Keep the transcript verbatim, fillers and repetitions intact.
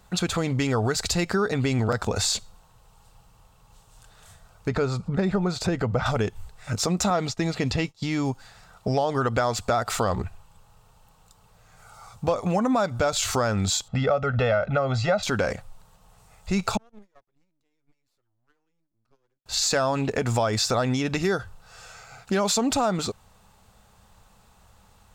between being a risk taker and being reckless. Because make no mistake about it, sometimes things can take you longer to bounce back from. But one of my best friends the other day, no, it was yesterday, he called me up and he gave me some really good sound advice that I needed to hear. You know, sometimes